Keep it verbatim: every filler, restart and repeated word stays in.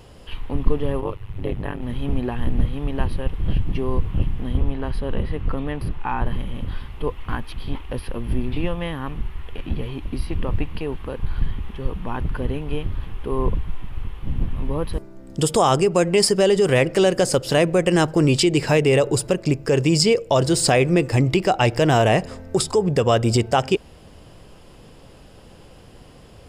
उनको जो है वो डेटा नहीं मिला है। नहीं मिला सर, जो नहीं मिला सर, ऐसे कमेंट्स आ रहे हैं। तो आज की इस वीडियो में हम यही इसी टॉपिक के ऊपर जो बात करेंगे। तो बहुत सारे दोस्तों आगे बढ़ने से पहले जो रेड कलर का सब्सक्राइब बटन आपको नीचे दिखाई दे रहा है उस पर क्लिक कर दीजिए और जो साइड में घंटी का आइकन आ रहा है उसको भी दबा दीजिए ताकि